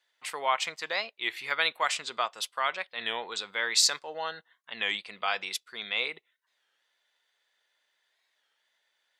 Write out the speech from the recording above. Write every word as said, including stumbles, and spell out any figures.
Thanks for watching today. If you have any questions about this project, I know it was a very simple one. I know you can buy these pre-made.